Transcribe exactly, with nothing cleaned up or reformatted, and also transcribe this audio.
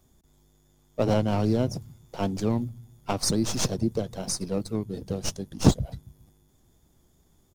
و در نهایت پنجم، افزایش شدید در تحصیلات و بهداشت بیشتر.